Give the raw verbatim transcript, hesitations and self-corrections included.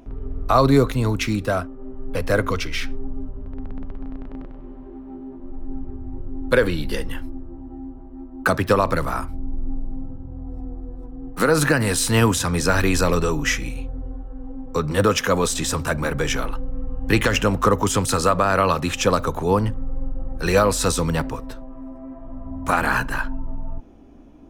Audioknihu číta Peter Kočiš. Prvý deň. Kapitola prvá. Vrzganie snehu sa mi zahrízalo do uší. Od nedočkavosti som takmer bežal. Pri každom kroku som sa zabáral a dychčel ako kôň, lial sa zo mňa pot. Paráda.